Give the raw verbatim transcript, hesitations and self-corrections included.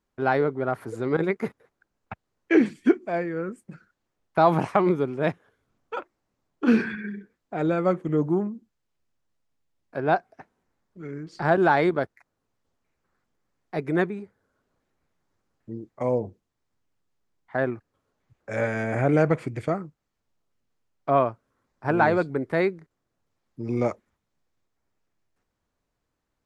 لعيبك بيلعب في الزمالك. ايوه يا اسطى. طب الحمد لله. هل لعبك في الهجوم؟ لا. ماشي. هل لعيبك اجنبي؟ اه. حلو. آه، هل لعبك في الدفاع؟ اه. هل لعيبك ماشي. بنتايج؟ لا.